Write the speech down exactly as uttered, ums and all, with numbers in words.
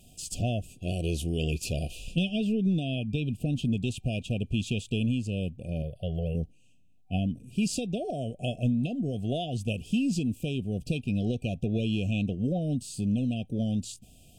It's tough. That is really tough. Yeah, I was reading uh, David French in the Dispatch had a piece yesterday, and he's a, a, a lawyer. Um, he said there are a, a number of laws that he's in favor of taking a look at, the way you handle warrants and no-knock warrants.